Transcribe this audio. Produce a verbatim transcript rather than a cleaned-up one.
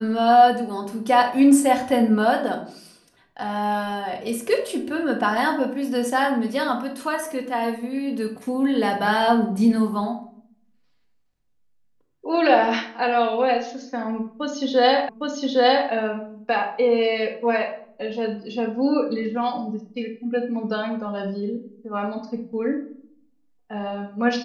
Mode ou en tout cas une certaine mode. Heu, est-ce que tu peux me parler un peu plus de ça, de me dire un peu toi ce que tu as vu de cool là-bas ou d'innovant? Oula, alors ouais, ça c'est un gros sujet, gros sujet. Euh, bah et ouais, j'a- j'avoue, les gens ont des styles complètement dingues dans la ville. C'est vraiment très cool. Euh, moi, je